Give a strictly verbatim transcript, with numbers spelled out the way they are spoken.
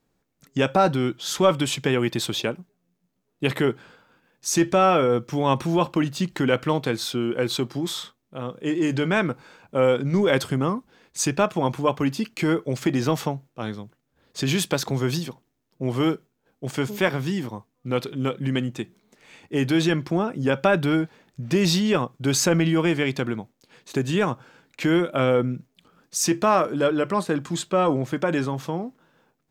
il n'y a pas de soif de supériorité sociale. C'est-à-dire que c'est pas euh, pour un pouvoir politique que la plante, elle se, elle se pousse. Hein. Et, et de même, euh, nous, êtres humains, c'est pas pour un pouvoir politique qu'on fait des enfants, par exemple. C'est juste parce qu'on veut vivre. On veut, on veut faire vivre notre, l'humanité. Et deuxième point, il n'y a pas de désir de s'améliorer véritablement. C'est-à-dire que euh, c'est pas, la, la plante, elle ne pousse pas ou on ne fait pas des enfants